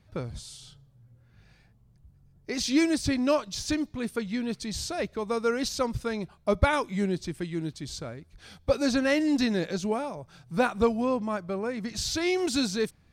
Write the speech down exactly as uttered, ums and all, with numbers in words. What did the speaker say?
purpose. It's unity not simply for unity's sake, although there is something about unity for unity's sake, but there's an end in it as well, that the world might believe. It seems as if